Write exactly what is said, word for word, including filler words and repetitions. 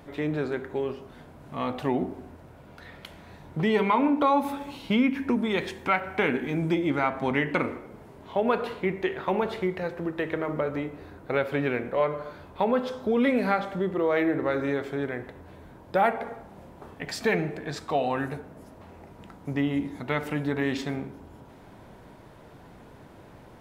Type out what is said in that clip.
changes it goes uh, through. The amount of heat to be extracted in the evaporator, how much heat, how much heat has to be taken up by the refrigerant, or how much cooling has to be provided by the refrigerant, that extent is called the refrigeration